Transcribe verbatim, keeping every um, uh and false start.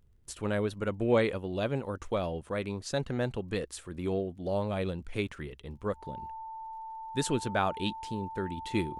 when I was but a boy of eleven or twelve, writing sentimental bits for the old Long Island Patriot in Brooklyn. This was about eighteen thirty-two.